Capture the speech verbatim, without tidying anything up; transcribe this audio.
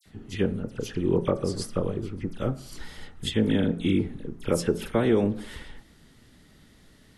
ziemne, czyli łopata została już wbita w ziemię i prace trwają.